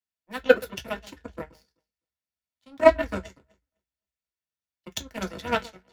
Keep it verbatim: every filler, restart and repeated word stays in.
Nagle usłyszała cicho głos. Dzień dobry, Zosiu. Dziewczynka rozejrzała się